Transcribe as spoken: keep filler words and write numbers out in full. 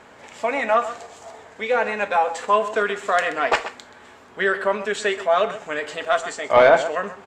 Funny enough, we got in about twelve thirty Friday night. We were coming through Saint Cloud when it came past the Saint Cloud oh, yeah? storm.